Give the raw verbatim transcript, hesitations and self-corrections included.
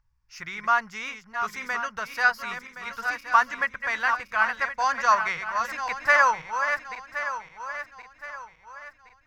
ਸ਼੍ਰੀਮਾਨ ਜੀ, ਤੁਸੀਂ ਮੈਨੂੰ ਦੱਸਿਆ ਸੀ ਕਿ ਤੁਸੀਂ ਪੰਜ ਮਿੰਟ ਪਹਿਲਾਂ ਟਿਕਾਣੇ ਤੇ ਪਹੁੰਚ ਜਾਓਗੇ। ਤੁਸੀਂ ਕਿੱਥੇ ਹੋ?